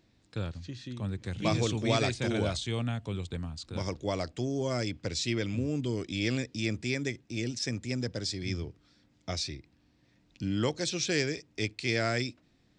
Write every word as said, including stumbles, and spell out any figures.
Claro, sí, sí. Con el que rige su vida y se relaciona con los demás. Claro. Bajo el cual actúa y percibe el mundo y él, y entiende, y él se entiende percibido así. Lo que sucede es que hay